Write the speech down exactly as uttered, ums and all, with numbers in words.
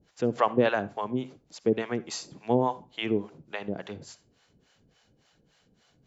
So from there lah, for me Spiderman is more hero than the others.